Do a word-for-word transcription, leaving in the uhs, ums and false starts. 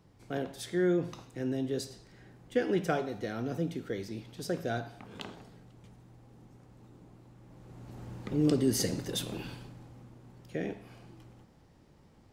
line up the screw, and then just gently tighten it down. Nothing too crazy, just like that. And we'll do the same with this one. Okay.